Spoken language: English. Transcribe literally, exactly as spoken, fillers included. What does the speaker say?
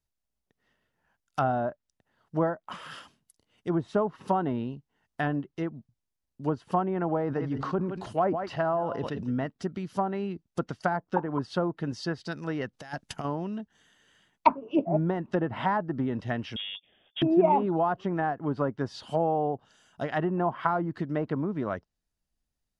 uh, where it was so funny, and it was funny in a way that you couldn't quite tell if it meant to be funny, but the fact that it was so consistently at that tone yes. meant that it had to be intentional. To yes. me, watching that was like this whole, like, I didn't know how you could make a movie like